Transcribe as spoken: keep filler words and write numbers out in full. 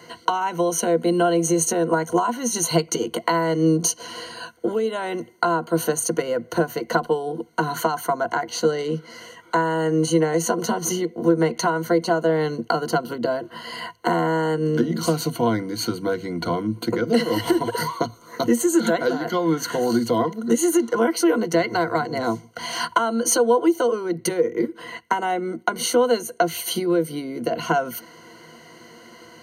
I've also been non-existent. Like, life is just hectic, and we don't uh, profess to be a perfect couple, uh, far from it, actually. And, you know, sometimes we make time for each other and other times we don't. And are you classifying this as making time together? This is a date night. Are you calling this quality time? This is a, we're actually on a date night right now. Um, so what we thought we would do, and I'm I'm sure there's a few of you that have